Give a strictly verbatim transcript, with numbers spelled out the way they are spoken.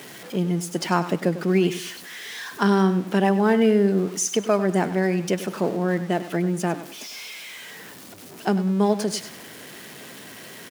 and it's the topic of grief. Um, but I want to skip over that very difficult word that brings up a multitude